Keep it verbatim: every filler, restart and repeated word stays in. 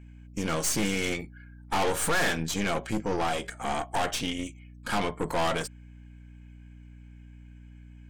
you know, seeing our friends, you know, people like uh, Archie, comic book artist,